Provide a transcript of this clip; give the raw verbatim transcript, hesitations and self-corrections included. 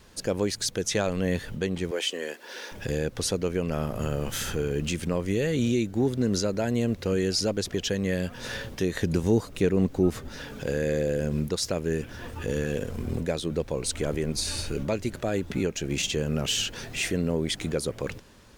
Wojsk Specjalnych będzie właśnie posadowiona w Dziwnowie i jej głównym zadaniem to jest zabezpieczenie tych dwóch kierunków dostawy gazu do Polski, a więc Baltic Pipe i oczywiście nasz świnoujski gazoport.